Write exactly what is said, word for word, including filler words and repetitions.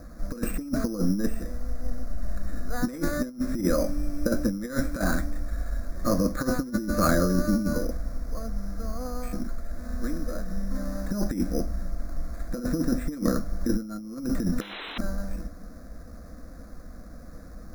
but a shameful admission, makes them feel that the mere fact of a personal desire is evil. Tell people that a sense of humor is an unlimited